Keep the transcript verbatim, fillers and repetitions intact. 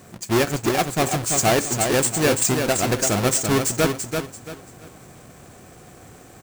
während der Abfassungszeit ins erste Jahrzehnt nach Alexanders Tod